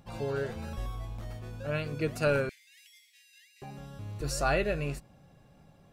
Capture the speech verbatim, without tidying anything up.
court. I didn't get to decide anything.